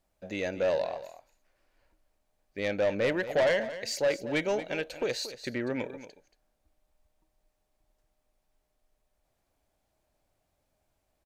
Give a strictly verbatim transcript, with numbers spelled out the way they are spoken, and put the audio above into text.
the end bell off. The end bell may require a slight wiggle and a twist to be removed.